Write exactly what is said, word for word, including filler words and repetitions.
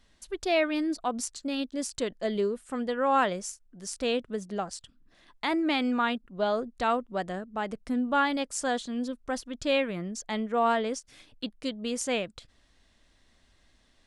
Presbyterians obstinately stood aloof from the Royalists, the state was lost, and men might well doubt whether, by the combined exertions of Presbyterians and Royalists, it could be saved.